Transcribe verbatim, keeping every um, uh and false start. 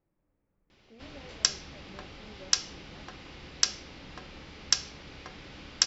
Do you know like exactly where she is at?